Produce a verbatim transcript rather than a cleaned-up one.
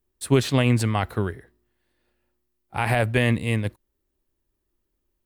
switch lanes in my career. I have been in the